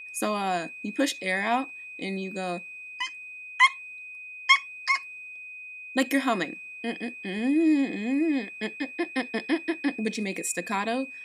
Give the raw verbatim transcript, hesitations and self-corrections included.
So uh, you push air out and you go like you're humming, but you make it staccato.